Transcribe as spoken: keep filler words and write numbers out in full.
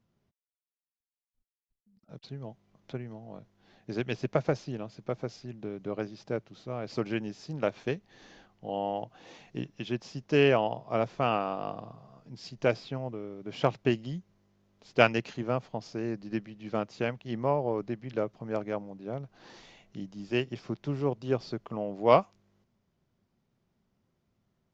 Absolument, absolument, ouais. Et c'est- mais c'est pas facile, hein, c'est pas facile de, de résister à tout ça. Et Solzhenitsyn l'a fait. En- et, et j'ai cité en- à la fin un- une citation de, de Charles Péguy. C'était un écrivain français du début du vingtième, qui est mort au début de la Première Guerre mondiale. Il disait, il faut toujours dire ce que l'on voit,